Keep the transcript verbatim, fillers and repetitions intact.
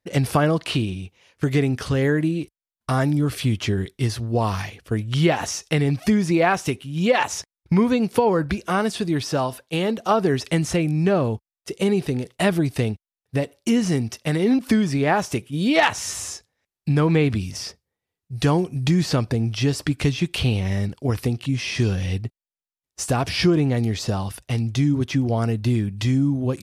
and final key for getting clarity on your future is why. For yes, an enthusiastic yes. Moving forward, be honest with yourself and others and say no to anything and everything that isn't an enthusiastic yes. No maybes. Don't do something just because you can or think you should. Stop shooting on yourself and do what you want to do. Do what